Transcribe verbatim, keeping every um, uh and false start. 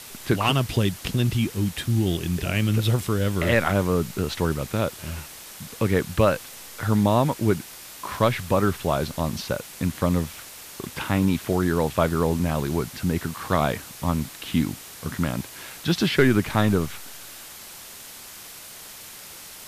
To Lana cl- played Plenty O'Toole in Diamonds Are Forever. And I have a, a story about that. Yeah. Okay, but her mom would crush butterflies on set in front of tiny four-year-old, five-year-old Natalie Wood to make her cry on cue or command. Just to show you the kind of